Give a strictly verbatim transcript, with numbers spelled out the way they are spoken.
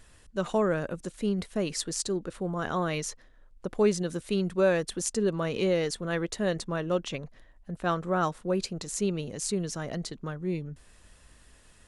The horror of the fiend face was still before my eyes. The poison of the fiend words was still in my ears when I returned to my lodging and found Ralph waiting to see me as soon as I entered my room.